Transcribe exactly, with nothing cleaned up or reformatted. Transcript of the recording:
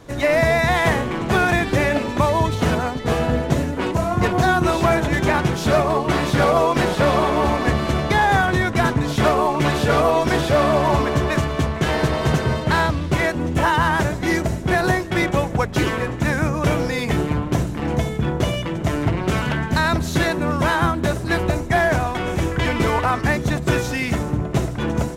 Yeah, put it in motion. In other words, you got to show me, show me, show me. Girl, you got to show me, show me, show me. Listen, I'm getting tired of you telling people what you can do to me. I'm sitting around just listening, girl. You know I'm anxious to see